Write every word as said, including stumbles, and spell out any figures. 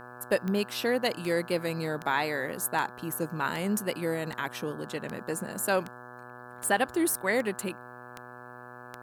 but make sure that you're giving your buyers that peace of mind that you're an actual legitimate business. So set up through Square to take